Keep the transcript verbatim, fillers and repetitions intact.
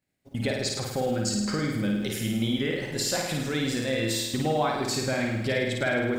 you get this performance improvement if you need it. The second reason is you're more likely to then engage better with